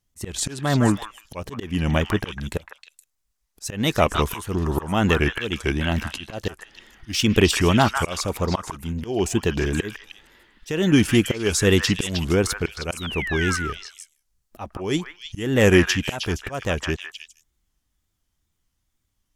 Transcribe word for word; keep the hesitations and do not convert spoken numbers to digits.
exersezi mai mult, cu atât devine mai puternică. Seneca, profesorul roman de retorică din antichitate, își impresiona clasa formată din două sute de elevi, cerându-i fiecare să recite un vers preferat dintr-o poezie. Apoi, el le recita pe toate acestea.